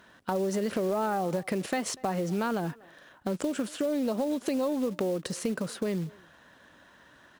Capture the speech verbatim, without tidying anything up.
I was a little riled, I confess, by his manner, and thought of throwing the whole thing overboard to sink or swim.